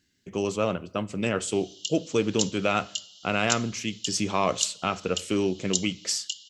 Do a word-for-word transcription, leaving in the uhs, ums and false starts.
goal as well, and it was done from there. So hopefully we don't do that. And I am intrigued to see Hearts after a full kind of week's